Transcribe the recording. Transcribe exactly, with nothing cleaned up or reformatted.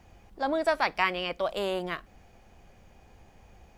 แล้วมึงจะจัดการยังไงตัวเองอะ